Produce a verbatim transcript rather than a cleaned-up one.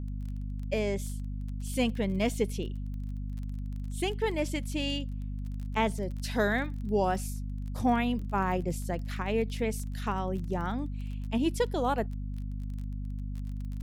is synchronicity. Synchronicity as a term was coined by the psychiatrist Carl Jung, and he took a lot of